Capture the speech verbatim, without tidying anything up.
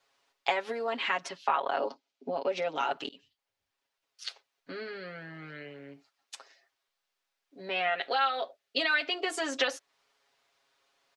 everyone had to follow, what would your law be? Mm. Man, well, you know, I think this is just